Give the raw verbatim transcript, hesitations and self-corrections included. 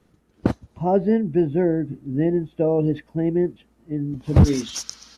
Hazan Bazirg then installed his claimant in Tabriz.